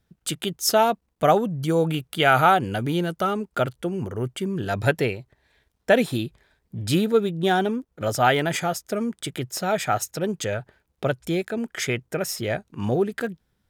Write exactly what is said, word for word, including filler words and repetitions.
चिकित्साप्रौद्योगिक्याः नवीनतां कर्तुं रुचिं लभते तर्हि जीवविज्ञानं रसायनशास्त्रं चिकित्साशास्त्रञ्च प्रत्येकं क्षेत्रस्य मौलिकज्ञानं